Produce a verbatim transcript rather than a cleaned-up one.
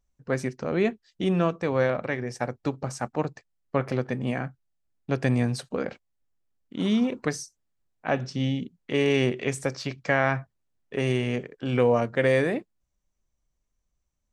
puedes ir todavía y no te voy a regresar tu pasaporte porque lo tenía, lo tenía en su poder. Y pues allí eh, esta chica eh, lo agrede